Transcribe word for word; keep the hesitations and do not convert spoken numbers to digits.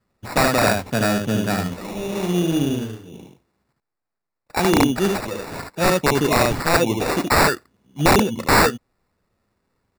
pada saudara sedang. Angin berputar, foto asal berputar,